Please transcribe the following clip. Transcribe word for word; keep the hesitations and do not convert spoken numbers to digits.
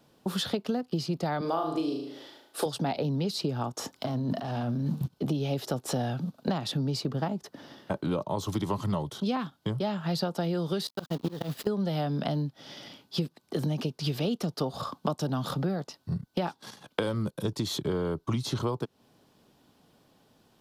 Hoe verschrikkelijk. Je ziet daar een man die volgens mij één missie had. En um, die heeft dat, uh, nou, zijn missie bereikt. Ja, alsof hij ervan genoot. Ja, ja? ja, hij zat daar heel rustig en iedereen filmde hem. En je, dan denk ik, je weet dat toch, wat er dan gebeurt. Hm. Ja. Um, het is uh, politiegeweld.